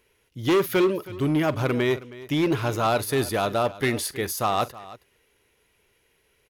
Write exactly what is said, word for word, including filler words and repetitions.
یہ فلم دنیا بھر میں تین ہزار سے زیادہ پرنٹس کے ساتھ